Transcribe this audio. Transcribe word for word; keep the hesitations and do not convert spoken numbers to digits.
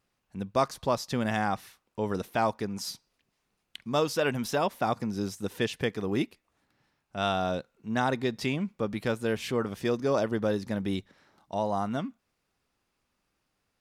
And the Bucks plus two and a half over the Falcons. Mo said it himself. Falcons is the fish pick of the week. Uh, not a good team, but because they're short of a field goal, everybody's going to be all on them.